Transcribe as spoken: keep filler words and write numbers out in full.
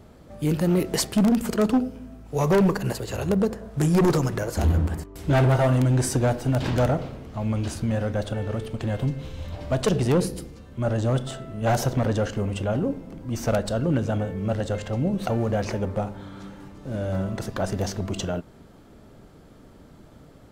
የኢንተርኔት ስፒዱን ፍጥረቱ ዋጋውን መቀነስ መቻል አለበት በየቦታው መዳረስ አለበት ምናልባት አሁን የመንግስት ስጋትን አትጋራ አሁን መንግስት የሚያደርጋቸው ነገሮች ምክንያቱም በአጭር ጊዜ ውስጥ መረጃዎች የሐሰት መረጃዎች ሊሆኑ ይችላሉ ይሰራጫሉ እነዛ መረጃዎች ደግሞ ሰው ወደ አልተገባ እንቅስቃሴ ሊያስገቡ ይችላሉ